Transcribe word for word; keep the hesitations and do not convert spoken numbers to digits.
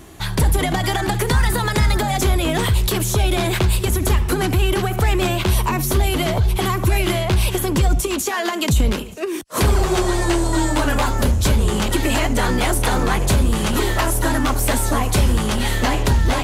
터트려봐 그럼 너 그 노래서만 하는 거야 제니를 Keep shading 예술 작품에 필요해 frame it I've slayed it and I've graded Yes I'm guilty 잘난 게 죄니 Who wanna rock with Jenny Keep your head down nails done like Jenny Ask got him obsessed like Jenny Like